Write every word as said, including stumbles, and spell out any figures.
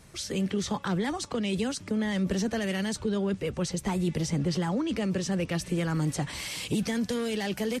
Incluso hablamos con ellos que una empresa talaverana, Escudo Web, pues está allí presente. Es la única empresa de Castilla-La Mancha. Y tanto el alcalde